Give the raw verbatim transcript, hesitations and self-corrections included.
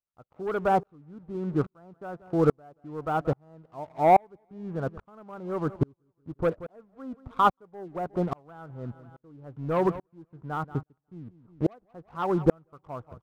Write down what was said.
A quarterback who you deemed your franchise quarterback, you were about to hand all, all the keys and a ton of money over to. You put every possible weapon around him so he has no excuses not to succeed. What has Howie done for Carson?